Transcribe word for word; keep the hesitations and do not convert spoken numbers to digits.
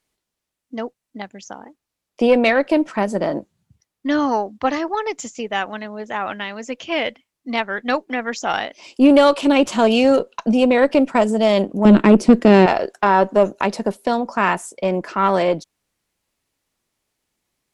Nope, never saw it. The American President. No, but I wanted to see that when it was out and I was a kid. Never, nope, never saw it. You know, can I tell you, The American President, when I took a uh, the I took a film class in college,